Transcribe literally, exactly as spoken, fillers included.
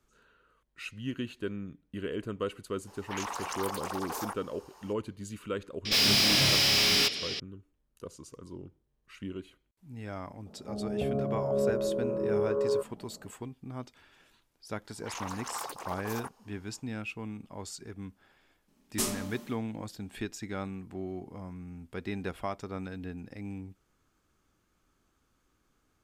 schwierig, denn ihre Eltern beispielsweise sind ja schon längst verstorben, also es sind dann auch Leute, die sie vielleicht auch nicht mehr sehen kann. Das ist also schwierig. Ja, und also ich finde aber auch, selbst wenn er halt diese Fotos gefunden hat, sagt es erstmal nichts, weil wir wissen ja schon aus eben diesen Ermittlungen aus den vierzigern, wo ähm, bei denen der Vater dann in den engen